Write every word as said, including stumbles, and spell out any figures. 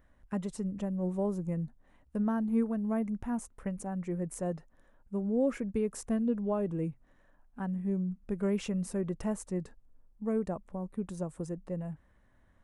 Adjutant General Wolzogen, the man who, when riding past Prince Andrew, had said, "The war should be extended widely," and whom Bagration so detested, rode up while Kutuzov was at dinner.